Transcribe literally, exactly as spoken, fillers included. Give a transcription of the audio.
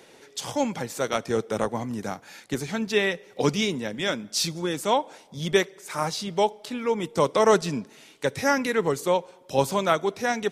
처음 발사가 되었다라고 합니다. 그래서 현재 어디에 있냐면 지구에서 이백사십억 킬로미터 떨어진, 그러니까 태양계를 벌써 벗어나고 태양계